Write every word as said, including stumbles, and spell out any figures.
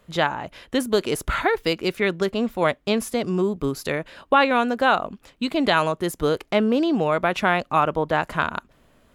Jai. This book is perfect if you're looking for an instant mood booster while you're on the go. You can download this book and many more by trying audible dot com.